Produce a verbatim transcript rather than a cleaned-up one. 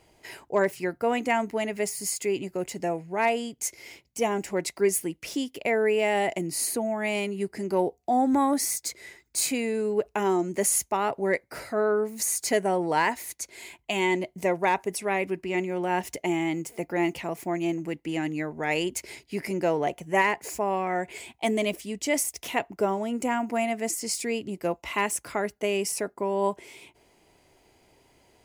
Or if you're going down Buena Vista Street, you go to the right down towards Grizzly Peak area and Soren, you can go almost to um, the spot where it curves to the left, and the Rapids Ride would be on your left and the Grand Californian would be on your right. You can go like that far. And then if you just kept going down Buena Vista Street, you go past Carthay Circle,